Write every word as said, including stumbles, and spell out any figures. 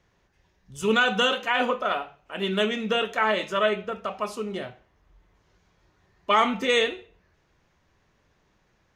जुना दर काय होता आणि नवीन दर काय आहे जरा एकदा तपासून घ्या. पाम तेल